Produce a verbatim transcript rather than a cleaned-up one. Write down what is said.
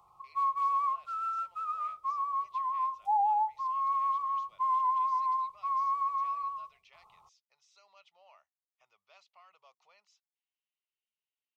And the best part about Quince,